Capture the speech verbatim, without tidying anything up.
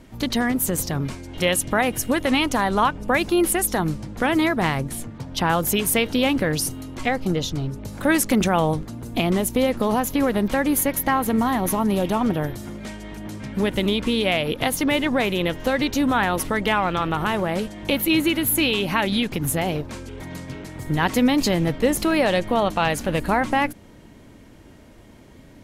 deterrent system, disc brakes with an anti-lock braking system, front airbags, child seat safety anchors, air conditioning, cruise control, and this vehicle has fewer than thirty-six thousand miles on the odometer. With an E P A estimated rating of thirty-two miles per gallon on the highway, it's easy to see how you can save. Not to mention that this Toyota qualifies for the Carfax